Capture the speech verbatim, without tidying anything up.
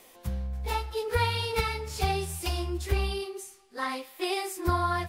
Pecking grain and chasing dreams. Life is more